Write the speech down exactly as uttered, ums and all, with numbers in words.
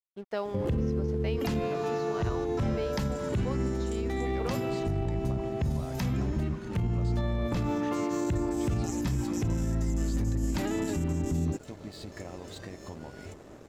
Então, se você tem um então isso é um efeito positivo produtivo.